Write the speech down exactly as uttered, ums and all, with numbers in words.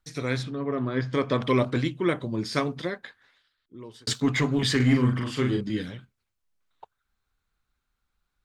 Es una obra maestra, tanto la película como el soundtrack. Los escucho muy seguido, incluso hoy en día, ¿eh?